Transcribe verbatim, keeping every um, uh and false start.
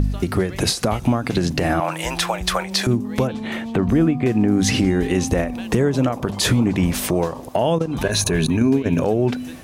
Grit, the stock market is down in twenty twenty-two, but the really good news here is that there is an opportunity for all investors, new and old,